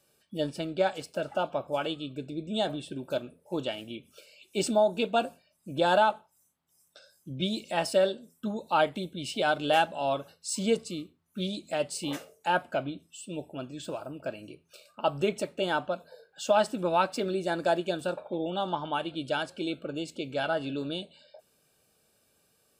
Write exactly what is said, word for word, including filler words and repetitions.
जनसंख्या स्थिरता पखवाड़े की गतिविधियां भी शुरू कर हो जाएंगी। इस मौके पर ग्यारह B S L two R T P C R lab और C H C P H C app का भी मुख्यमंत्री शुभारंभ करेंगे। आप देख सकते हैं यहाँ पर स्वास्थ्य विभाग से मिली जानकारी के अनुसार कोरोना महामारी की जांच के लिए प्रदेश के ग्यारह जिलों में